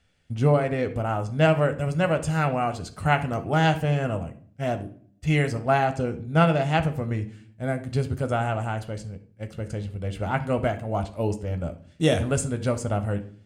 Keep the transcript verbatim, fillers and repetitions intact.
enjoyed it, but I was never, there was never a time where I was just cracking up laughing or like had tears of laughter. None of that happened for me. And I, just because I have a high expectation expectation for Dave Chappelle, I can go back and watch old stand up. Yeah. And listen to jokes that I've heard